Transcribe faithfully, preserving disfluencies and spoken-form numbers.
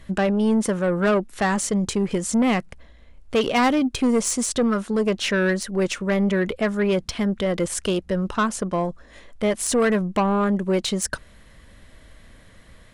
by means of a rope fastened to his neck, they added to the system of ligatures which rendered every attempt at escape impossible, that sort of bond which is